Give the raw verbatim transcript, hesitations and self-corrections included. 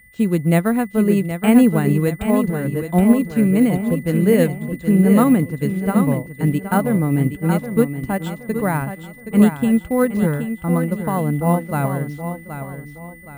He would never have believed never anyone who had told her that only two minutes had been lived between the moment of his stumble and the other moment when his foot touched the grass, and he came towards her among the fallen wallflowers.